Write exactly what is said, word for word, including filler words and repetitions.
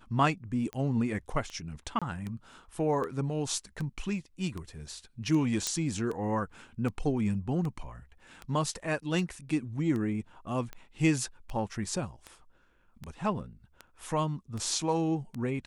might be only a question of time for the most complete egotist, Julius Caesar or Napoleon Bonaparte, must at length get weary of his paltry self. But Helen, from the slow rate